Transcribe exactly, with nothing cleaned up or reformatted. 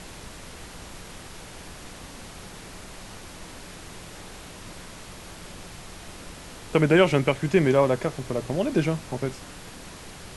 Putain, mais d'ailleurs, je viens de percuter, mais là, la carte, on peut la commander déjà, en fait.